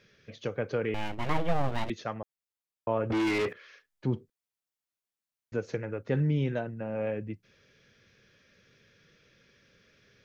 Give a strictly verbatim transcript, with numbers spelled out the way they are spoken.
ex giocatori della Juve, diciamo un po' di tutte le azioni date al Milan, eh, di